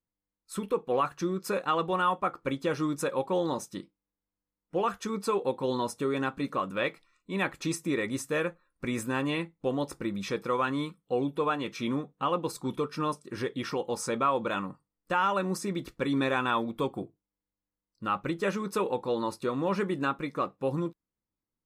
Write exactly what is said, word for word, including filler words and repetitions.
Sú to poľahčujúce alebo naopak priťažujúce okolnosti? Poľahčujúcou okolnosťou je napríklad vek, inak čistý register, priznanie, pomoc pri vyšetrovaní, oľutovanie činu alebo skutočnosť, že išlo o sebaobranu. Tá ale musí byť primeraná útoku. Na priťažujúcou okolnosťou môže byť napríklad pohnutý